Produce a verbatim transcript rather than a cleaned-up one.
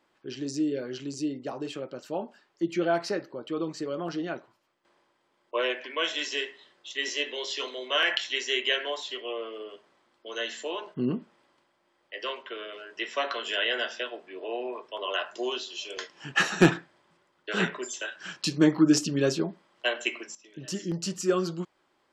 je les ai, je les ai gardés sur la plateforme et tu réaccèdes, quoi. Tu vois, donc c'est vraiment génial, quoi. Ouais, et puis moi je les ai, je les ai bon, sur mon Mac, je les ai également sur euh, mon iPhone. Mmh. Et donc, euh, des fois, quand j'ai rien à faire au bureau, pendant la pause, je, je réécoute ça. Tu te mets un coup de stimulation? Un petit coup de stimulation. Une, une petite séance bouffe.